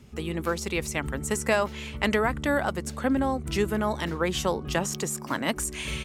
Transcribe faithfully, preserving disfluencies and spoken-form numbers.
the University of San Francisco, and director of its criminal, juvenile, and racial justice clinics.